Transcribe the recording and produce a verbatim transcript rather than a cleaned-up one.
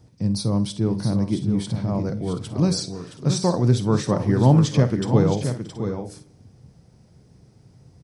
And so I'm still kind of getting used to how that works. But let's let's start with this verse right here, Romans chapter twelve.